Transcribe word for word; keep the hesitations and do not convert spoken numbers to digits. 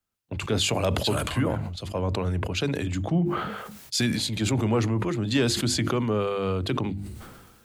En tout cas, sur la prod pure, ça fera vingt ans l'année prochaine. Et du coup, c'est, c'est une question que moi je me pose. Je me dis, est-ce que c'est comme, euh, tu sais, comme